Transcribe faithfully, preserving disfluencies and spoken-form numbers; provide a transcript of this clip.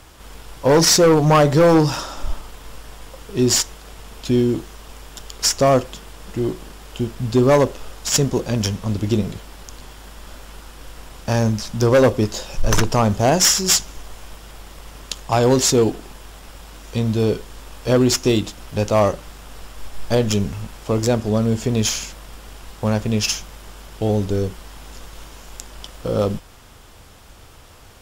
Also, my goal is to start to to develop simple engine on the beginning and develop it as the time passes. I also, in the every stage that our engine, for example, when we finish when I finish all the uh,